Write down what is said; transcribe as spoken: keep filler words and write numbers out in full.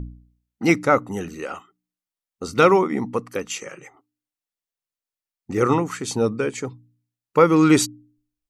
Никак нельзя. Здоровьем подкачали. Вернувшись на дачу, Павел Лист